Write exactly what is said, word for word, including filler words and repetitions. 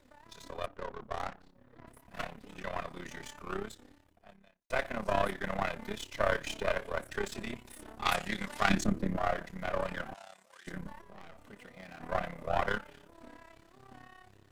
It's just a leftover box, and you don't want to lose your screws. And then second of all, you're going to want to discharge static electricity. Uh, if you can find something large, metal in your home, or even uh, put your hand on running water,